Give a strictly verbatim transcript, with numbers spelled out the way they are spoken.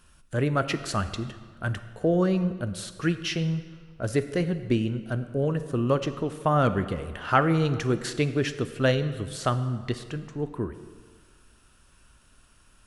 very much excited, and cawing and screeching as if they had been an ornithological fire brigade hurrying to extinguish the flames of some distant rookery.